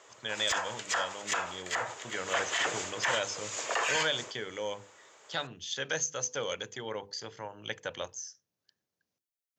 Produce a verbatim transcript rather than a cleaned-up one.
mer än elva hundra någon gång i år på grund av restriktioner och sådär. Så det var väldigt kul och kanske bästa stödet i år också från läktarplats.